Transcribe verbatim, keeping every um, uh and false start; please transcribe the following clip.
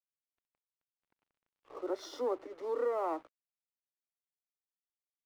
хорошо ты дурак